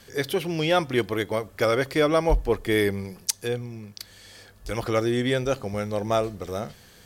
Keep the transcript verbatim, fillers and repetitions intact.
Esto es muy amplio porque cada vez que hablamos, porque eh, tenemos que hablar de viviendas, como es normal, ¿verdad?